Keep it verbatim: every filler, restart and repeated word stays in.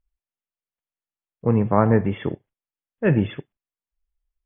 On y va, Nadi Sow, Nadi Sow.